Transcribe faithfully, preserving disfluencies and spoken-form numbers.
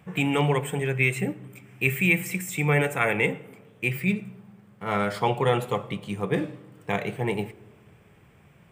তিন নম্বর অপশন যেটা দিয়েছে এফি এফ সিক্স থ্রি মাইনাস আয়নে এফির সংকরায়ন স্তরটি কী হবে, তা এখানে